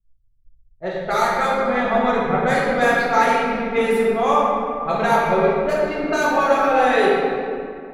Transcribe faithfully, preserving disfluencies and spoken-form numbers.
Startup में हमर घटक व्यावसायिक निवेश पर हमरा भविष्यक चिंता भ रहल अछि।